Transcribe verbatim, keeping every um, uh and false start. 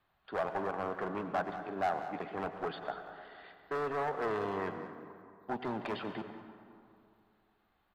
Tú al gobierno de Kremlin va en la dirección opuesta. Pero eh, Putin, que es un tipo